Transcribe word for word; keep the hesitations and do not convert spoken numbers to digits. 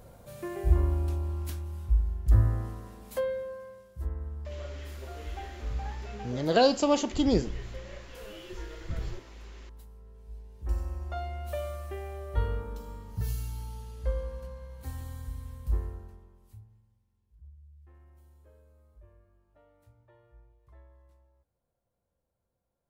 Мне нравится ваш оптимизм.